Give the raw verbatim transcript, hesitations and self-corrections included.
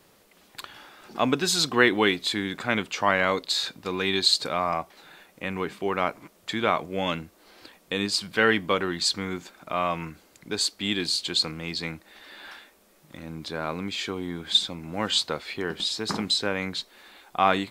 Um, but this is a great way to kind of try out the latest uh, Android four point two point one, and it's very buttery smooth. Um, the speed is just amazing. And uh, let me show you some more stuff here. System settings. Uh, you